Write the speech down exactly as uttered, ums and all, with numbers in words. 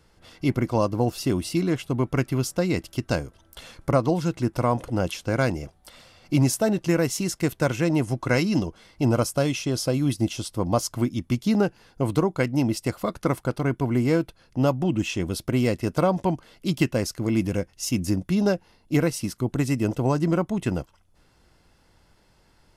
и прикладывал все усилия, чтобы противостоять Китаю. Продолжит ли Трамп начатое ранее? И не станет ли российское вторжение в Украину и нарастающее союзничество Москвы и Пекина вдруг одним из тех факторов, которые повлияют на будущее восприятие Трампом и китайского лидера Си Цзиньпина, и российского президента Владимира Путина?